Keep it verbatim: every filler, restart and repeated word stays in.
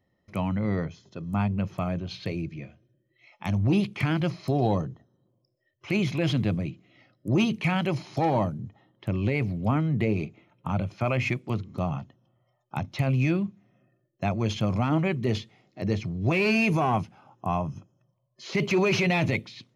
on earth to magnify the Savior. And we can't afford, please listen to me, we can't afford to live one day out of fellowship with God. I tell you that we're surrounded this uh, this wave of of situation ethics.